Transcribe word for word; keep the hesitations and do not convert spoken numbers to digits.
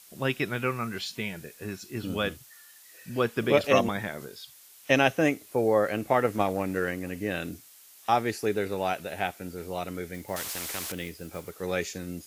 like it and I don't understand it. Is is mm-hmm. what what the biggest well, and, problem I have is. And I think for and part of my wondering, and again, obviously there's a lot that happens. There's a lot of moving parts in companies and public relations